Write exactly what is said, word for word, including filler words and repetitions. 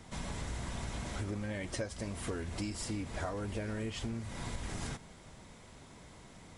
Preliminary testing for D C power generation.